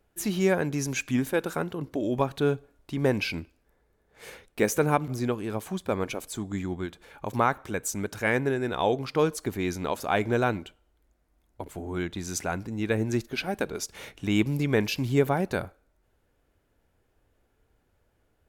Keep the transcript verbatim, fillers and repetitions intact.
Ich sitze hier an diesem Spielfeldrand und beobachte die Menschen. Gestern haben sie noch ihrer Fußballmannschaft zugejubelt, auf Marktplätzen mit Tränen in den Augen stolz gewesen aufs eigene Land. Obwohl dieses Land in jeder Hinsicht gescheitert ist, leben die Menschen hier weiter.